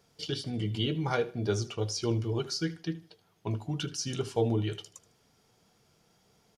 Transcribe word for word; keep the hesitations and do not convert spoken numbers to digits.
tatsächlichen Gegebenheiten der Situation berücksichtigt und gute Ziele formuliert.